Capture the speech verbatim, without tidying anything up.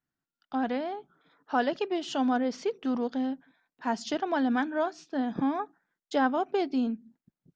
آره؟ حالا که به شما رسید دروغه، پس چرا مال من راسته ها؟ جواب بدین.